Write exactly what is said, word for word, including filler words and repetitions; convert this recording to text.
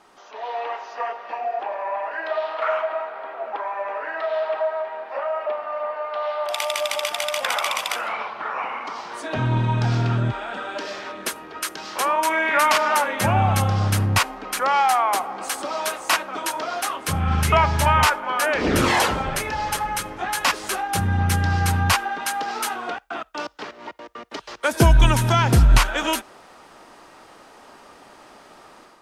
Let's talk on the facts.